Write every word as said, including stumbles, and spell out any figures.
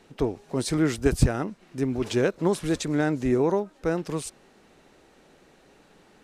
Consiliul Județean, din buget, nouăsprezece milioane de euro pentru